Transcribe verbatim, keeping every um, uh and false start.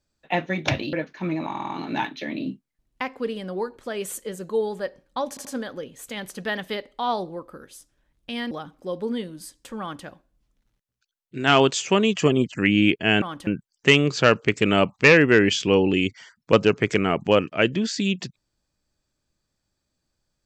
everybody sort of coming along on that journey. Equity in the workplace is a goal that ultimately stands to benefit all workers. And Global News, Toronto. Now it's twenty twenty-three and Toronto. Things are picking up very, very slowly, but they're picking up. But I do see t-